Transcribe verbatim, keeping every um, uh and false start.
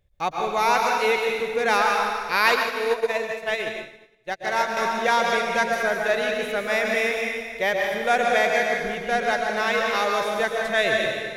अपवाद एक टुकड़ा आई ओ एल छै जकरा मोतियाबिंदक सर्जरीक समय में कैप्सुलर बैगक भीतर रखनाइ आवश्यक छै।